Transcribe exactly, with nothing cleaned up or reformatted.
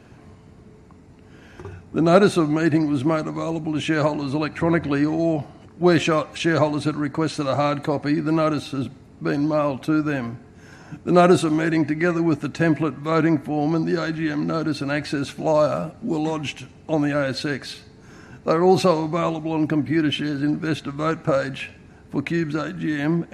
The notice of meeting was made available to shareholders electronically, or where shareholders had requested a hard copy, the notice has been mailed to them. The notice of meeting, together with the template voting form and the A G M notice and access flyer, were lodged on the A S X. They are also available on Computershare's Investor Vote page for Qube's A G M